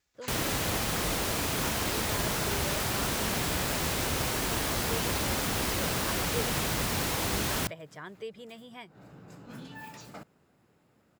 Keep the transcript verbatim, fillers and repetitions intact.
तो पहचानते भी नहीं हैं।